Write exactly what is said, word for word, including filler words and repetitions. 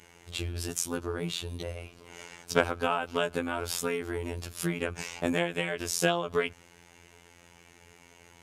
Jews, it's Liberation Day. It's about how God led them out of slavery and into freedom, and they're there to celebrate